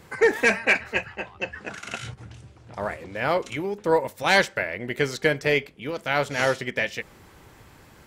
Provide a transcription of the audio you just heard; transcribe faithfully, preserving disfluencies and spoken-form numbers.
Alright, and now you will throw a flashbang because it's going to take you a thousand hours to get that shit.